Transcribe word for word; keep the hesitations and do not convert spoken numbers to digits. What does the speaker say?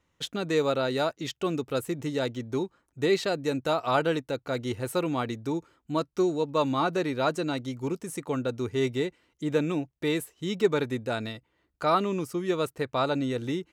ಕೃಷ್ಣದೇವರಾಯ ಇಷ್ಟೊಂದು ಪ್ರಸಿದ್ಧಿಯಾಗಿದ್ದು, ದೇಶಾದ್ಯಂತ ಆಡಳಿತಕ್ಕಾಗಿ ಹೆಸರು ಮಾಡಿದ್ದು ಮತ್ತು ಒಬ್ಬ ಮಾದರಿ ರಾಜನಾಗಿ ಗುರುತಿಸಿಕೊಂಡದ್ದು ಹೇಗೆ ಇದನ್ನು ಪೇಸ್ ಹೀಗೆ ಬರೆದಿದ್ದಾನೆ, ಕಾನೂನು ಸುವ್ಯವಸ್ಥೆ ಪಾಲನೆಯಲ್ಲಿ